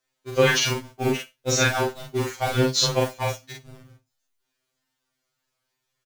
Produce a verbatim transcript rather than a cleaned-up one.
Das deutsche U-Boot, das ein Hauptboot zur Luftwaffe